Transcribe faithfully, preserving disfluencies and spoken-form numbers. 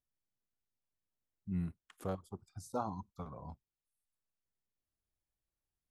امم ف- فبتحسها اكتر اه.